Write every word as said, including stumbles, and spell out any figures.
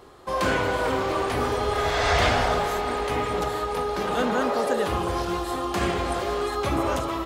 run run Kaushalya